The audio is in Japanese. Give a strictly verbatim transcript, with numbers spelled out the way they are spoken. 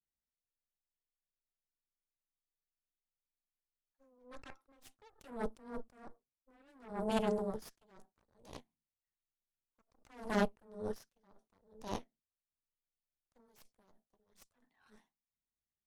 なんか飛行機もともと乗るのを見るのも好きだったので、海外行くのも好きだったので、楽しくやってました。はい。